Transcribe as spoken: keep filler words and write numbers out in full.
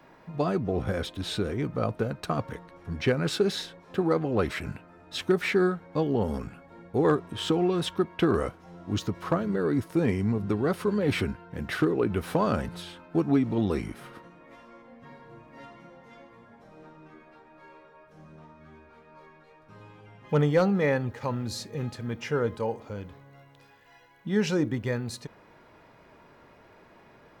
Bible has to say about that topic, from Genesis to Revelation. Scripture alone, or sola scriptura, was the primary theme of the Reformation and truly defines what we believe. When a young man comes into mature adulthood, usually begins to